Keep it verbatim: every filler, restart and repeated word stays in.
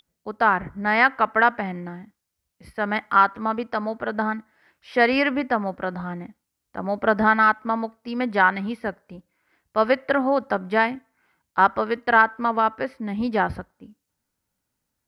उतार, नया कपड़ा पहनना है। इस समय आत्मा भी तमो प्रधान, शरीर भी तमो प्रधान है। तमो प्रधान आत्मा मुक्ति में जा नहीं सकती, पवित्र हो तब जाए। अपवित्र आत्मा वापस नहीं जा सकती।